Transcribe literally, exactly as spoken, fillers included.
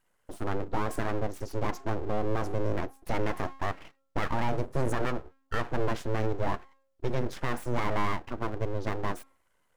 Müslümanlık doğa seven birisi için gerçekten bulunmaz bir nimet, cennet hatta. Ya oraya gittiğin zaman aklın başından gidiyor. Bir gün çıkarsın yerle, kafamı dinleyeceğim dersin.